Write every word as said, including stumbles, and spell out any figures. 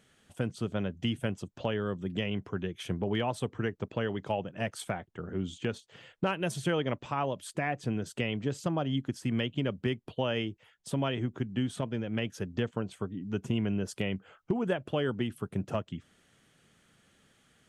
offensive and a defensive player of the game prediction, but we also predict the player we called an X factor, who's just not necessarily going to pile up stats in this game, just somebody you could see making a big play, somebody who could do something that makes a difference for the team in this game. Who would that player be for Kentucky?